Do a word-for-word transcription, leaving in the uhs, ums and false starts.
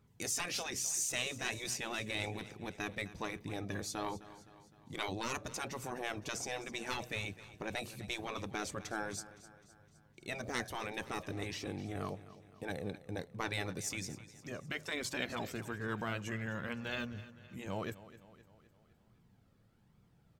essentially saved that U C L A game with, with that big play at the end there. So, you know, a lot of potential for him. Just need him to be healthy, but I think he could be one of the best returners in the Pac twelve and if not the nation, you know, in a, in a, in a, by the end of the season. Yeah, big thing is staying healthy for Gary Bryant Junior And then, you know, if